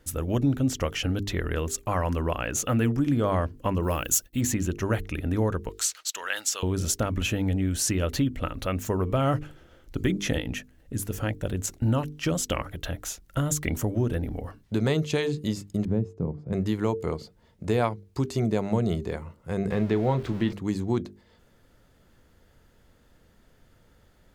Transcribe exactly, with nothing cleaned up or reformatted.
that wooden construction materials are on the rise, and they really are on the rise. He sees it directly in the order books. Stora Enso is establishing a new C L T plant, and for Robar, the big change is the fact that it's not just architects asking for wood anymore. The main change is investors and developers. They are putting their money there, and, and they want to build with wood.